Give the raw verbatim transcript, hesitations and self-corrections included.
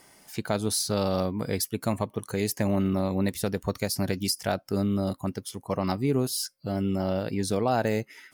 fi cazul să explicăm faptul că este un, un episod de podcast înregistrat în contextul coronavirus, în izolare,